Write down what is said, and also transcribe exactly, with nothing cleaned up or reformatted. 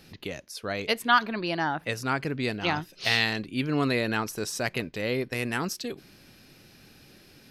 gets, right? It's not going to be enough. It's not going to be enough. Yeah. And even when they announced this second day, they announced it